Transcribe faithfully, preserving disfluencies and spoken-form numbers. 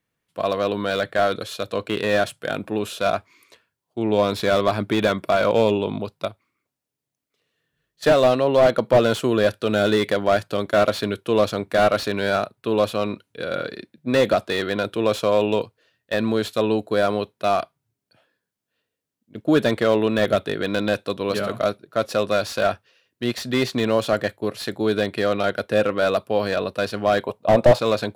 palvelu meillä käytössä. Toki E S P N Plus ja Hulu on siellä vähän pidempään jo ollut, mutta siellä on ollut aika paljon suljettuna ja liikevaihto on kärsinyt, tulos on kärsinyt ja tulos on äh, negatiivinen. Tulos on ollut, en muista lukuja, mutta kuitenkin ollut negatiivinen nettotulos katseltaessa. Ja miksi Disneyn osakekurssi kuitenkin on aika terveellä pohjalla, tai se vaikuttaa, antaa sellaisen